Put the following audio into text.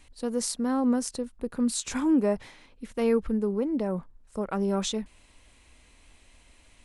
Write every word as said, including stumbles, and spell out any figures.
So the smell must have become stronger if they opened the window, thought Alyosha.